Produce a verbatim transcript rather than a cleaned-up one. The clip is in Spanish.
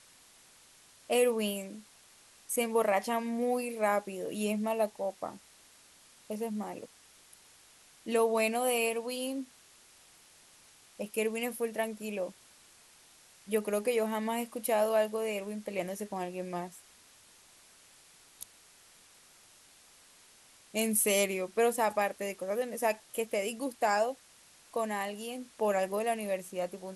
Erwin se emborracha muy rápido y es mala copa. Eso es malo. Lo bueno de Erwin es que Erwin es full tranquilo. Yo creo que yo jamás he escuchado algo de Erwin peleándose con alguien más. En serio. Pero, o sea, aparte de cosas de, o sea, que esté disgustado con alguien por algo de la universidad, tipo